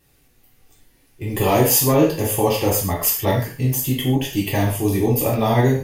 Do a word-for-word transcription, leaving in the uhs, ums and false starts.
In Greifswald erforscht das Max-Planck-Institut die Kernfusionsanlage